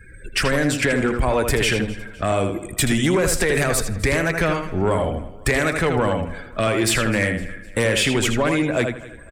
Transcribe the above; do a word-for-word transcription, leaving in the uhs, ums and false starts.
transgender politician uh, to the U S State House, Danica Roem. Danica Roem uh, is her name. And she was running a